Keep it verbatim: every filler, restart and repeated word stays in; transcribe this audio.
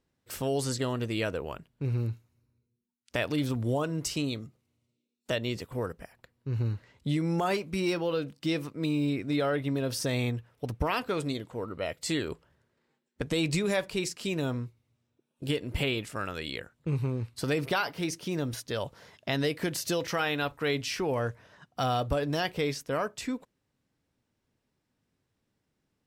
Foles is going to the other one. Mm-hmm. That leaves one team that needs a quarterback. Mm-hmm. You might be able to give me the argument of saying, well, the Broncos need a quarterback too, but they do have Case Keenum getting paid for another year. Mm-hmm. So they've got Case Keenum still, and they could still try and upgrade, sure. Uh, but in that case, there are two